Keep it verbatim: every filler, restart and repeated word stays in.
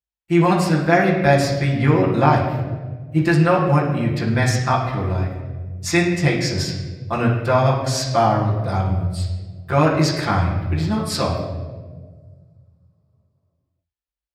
He wants the very best for your life. He does not want you to mess up your life. Sin takes us on a dark spiral downwards. God is kind, but he's not soft.